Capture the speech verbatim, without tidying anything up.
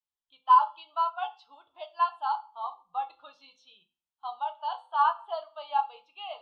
किताब किनबा पर छूट भेटला सँ हम बड खुशी छी। हमर तऽ सात सए रुपया बचि गेल।